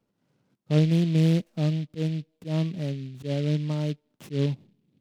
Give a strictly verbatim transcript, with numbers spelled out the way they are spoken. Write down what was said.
Corrinne May, Ang Peng Tiam and Jeremiah Choy